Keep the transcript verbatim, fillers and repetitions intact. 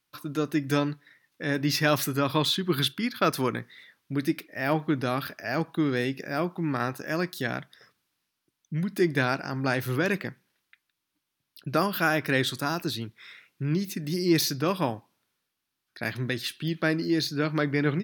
dat ik dan uh, diezelfde dag al super gespierd gaat worden. Moet ik elke dag, elke week, elke maand, elk jaar, moet ik daaraan blijven werken. Dan ga ik resultaten zien. Niet die eerste dag al. Ik krijg een beetje spierpijn die eerste dag, maar ik ben nog niet